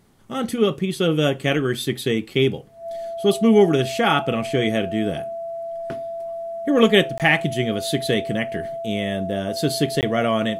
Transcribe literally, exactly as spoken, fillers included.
onto a piece of uh, Category six A cable. So let's move over to the shop and I'll show you how to do that. Here we're looking at the packaging of a six A connector, and uh, it says six A right on it.